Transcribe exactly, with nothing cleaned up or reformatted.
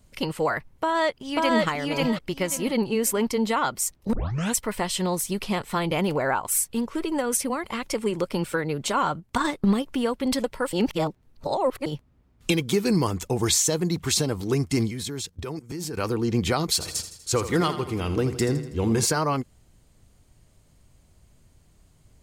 looking for. But you but didn't hire you me didn't, because you didn't. you didn't use LinkedIn Jobs. As professionals you can't find anywhere else, including those who aren't actively looking for a new job, but might be open to the perfect. In a given month, over seventy percent of LinkedIn users don't visit other leading job sites. So if you're not looking on LinkedIn, you'll miss out on...